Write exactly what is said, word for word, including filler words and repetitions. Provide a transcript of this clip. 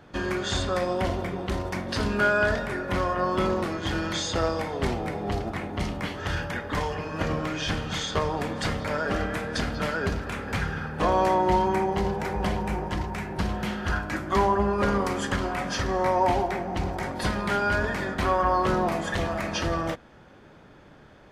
So tonight you're gonna lose your soul. You're gonna lose your soul tonight, tonight. Oh, you're gonna lose control. Tonight you're gonna lose control.